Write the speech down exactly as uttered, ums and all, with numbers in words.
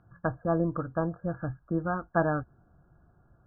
especial importància festiva per als